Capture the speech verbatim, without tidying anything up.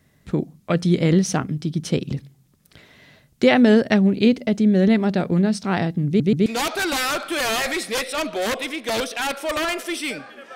på, og de er alle sammen digitale. Dermed er hun et af de medlemmer, der understreger den vigtige. Not allowed to have his nets on board if he goes out for line fishing.